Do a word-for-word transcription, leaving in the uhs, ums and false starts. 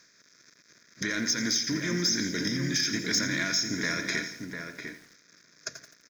Während seines Studiums in Berlin schrieb er seine ersten Werke.